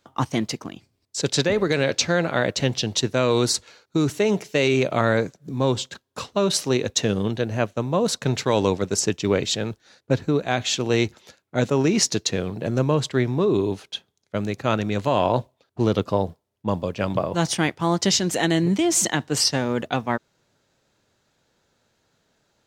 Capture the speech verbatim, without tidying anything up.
authentically. So today we're going to turn our attention to those who think they are most closely attuned and have the most control over the situation, but who actually are the least attuned and the most removed from the economy of all, political mumbo-jumbo. That's right, politicians. And in this episode of our